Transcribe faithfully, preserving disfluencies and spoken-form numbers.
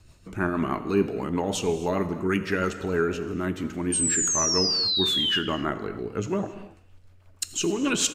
the Paramount label, and also a lot of the great jazz players of the nineteen twenties in Chicago were featured on that label as well. So we're going to